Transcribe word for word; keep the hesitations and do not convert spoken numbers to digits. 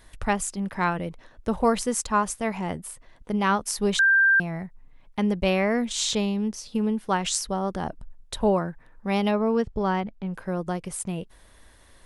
pressed and crowded. The horses tossed their heads, the knout swished in the air, and the bare, shamed human flesh swelled up, tore, ran over with blood, and curled like a snake.